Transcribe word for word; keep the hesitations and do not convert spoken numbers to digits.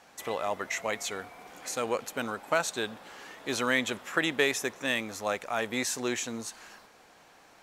Hospital Albert Schweitzer. So what's been requested is a range of pretty basic things like I V solutions,